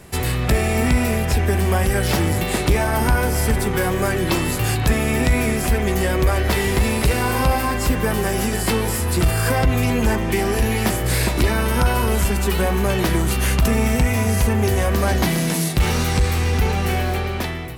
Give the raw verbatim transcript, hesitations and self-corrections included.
Ты теперь моя жизнь, я за тебя молюсь, ты за меня моли, я тебя наизусть стихами на белый лист, я за тебя молюсь, ты за меня молись.